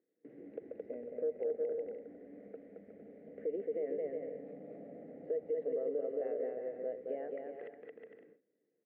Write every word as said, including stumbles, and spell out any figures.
and purple. Pretty thin. It's like this one, but a little fatter, but yeah.